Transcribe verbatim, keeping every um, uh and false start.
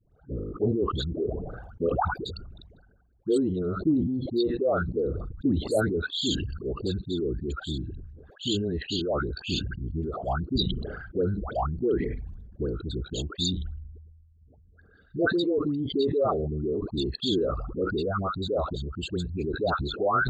我有成果，我打着。所以呢，是一阶段的第三个事，我称之为就是室内室外的事，以及环境跟团队的这个熟悉。那经过第一阶段，我们有解释了，而且让他知道什么是正确的价值观，